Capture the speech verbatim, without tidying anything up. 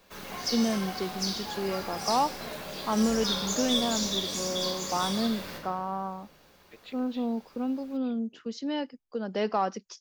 우리는 이제 민주주의에다가 아무래도 무교인 사람들이 더 많으니까 그치, 그치. 그래서 그런 부분은 조심해야겠구나. 내가 아직